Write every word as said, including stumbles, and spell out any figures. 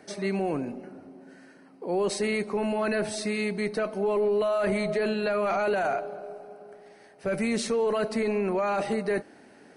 مسلمون، أوصيكم ونفسي بتقوى الله جل وعلا، ففي سورة واحدة